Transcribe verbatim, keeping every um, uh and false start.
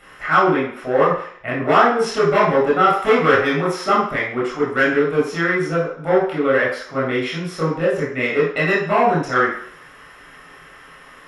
howling for, and why Mister Bumble did not favor him with something which would render the series of vocabular exclamations so designated an involuntary